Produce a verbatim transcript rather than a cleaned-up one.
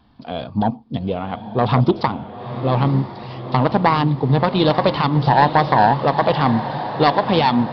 เอ่อม็อบอย่างเดียวนะครับเราทำทุกฝั่งเราทำฝั่งรัฐบาลกลุ่มไทยพักดีเราก็ไปทำสอปสเราก็ไปทำเราก็พยายาม